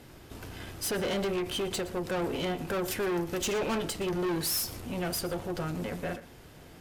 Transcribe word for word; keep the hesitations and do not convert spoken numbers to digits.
So the end of your Q-tip will go in, go through, but you don't want it to be loose, you know, so they'll hold on there better.